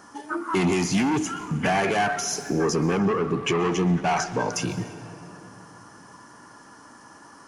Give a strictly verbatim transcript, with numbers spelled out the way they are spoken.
In his youth, Bagapsh was a member of the Georgian basketball team.